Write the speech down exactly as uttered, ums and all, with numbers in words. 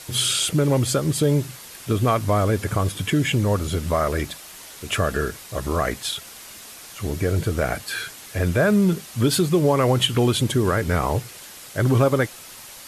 minimum sentencing does not violate the Constitution, nor does it violate the Charter of Rights. So we'll get into that. And then this is the one I want you to listen to right now, and we'll have an